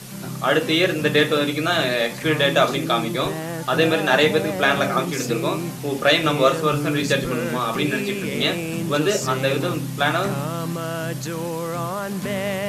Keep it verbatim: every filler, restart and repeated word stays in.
அடுத்த இயர் இந்த டேட் வரைக்கும் தான் எக்ஸ்பைரி டேட் அப்படின்னு காமிக்கும். அதே மாதிரி நிறைய பேருக்கு பிளான்ல காமிச்சிட்டு இருந்திருக்கும். இப்போ பிரைம் நம்ம வருஷம் வருஷம் ரீசார்ஜ் பண்ணுமா அப்படின்னு நினைச்சிட்டு இருக்கீங்க. வந்து அந்த விதம் பிளானை